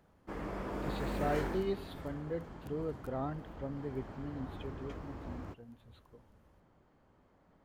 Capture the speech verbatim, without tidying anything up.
The society is funded through a grant from the Whitman Institute in San Francisco.